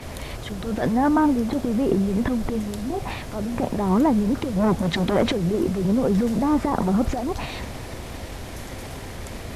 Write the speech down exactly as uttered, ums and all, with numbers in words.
Chúng tôi vẫn mang đến cho quý vị những thông tin mới nhất, và bên cạnh đó là những tiểu mục mà chúng tôi đã chuẩn bị với những nội dung đa dạng và hấp dẫn.